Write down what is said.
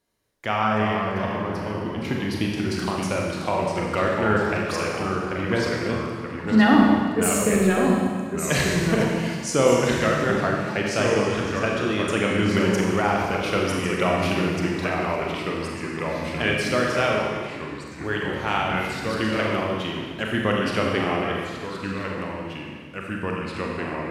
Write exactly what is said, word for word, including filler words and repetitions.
guy who introduced me to this concept called the Gartner Hype Cycle. Have you guys heard of it? No. This no, okay. no. This so the Gartner Hype Cycle is essentially, it's like a movement, it's a graph that shows the adoption of new technology. And it starts out where you have new technology, everybody's jumping on it. New technology, everybody's jumping on it.